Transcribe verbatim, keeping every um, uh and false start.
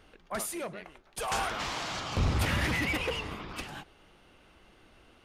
I see him!